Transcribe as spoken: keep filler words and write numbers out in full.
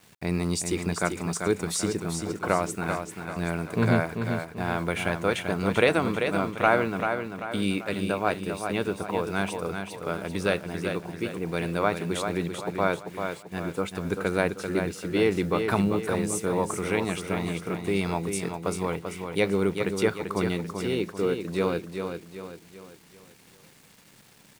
и нанести их на карту Москвы, то в Сити там будет красная, наверное, такая uh-huh. большая точка. Но при этом, при этом правильно, правильно и арендовать. То есть нету такого, знаешь, что типа, обязательно либо купить, либо арендовать. Обычно люди покупают для того, чтобы доказать либо себе, либо кому-то из своего окружения, что они крутые и могут себе это позволить. Я говорю про тех, у кого нет детей, и кто это делает.